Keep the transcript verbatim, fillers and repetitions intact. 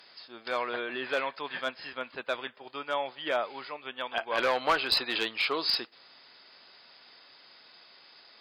vers le, les alentours du vingt-six vingt-sept avril pour donner envie à, aux gens de venir nous voir? Alors moi je sais déjà une chose, c'est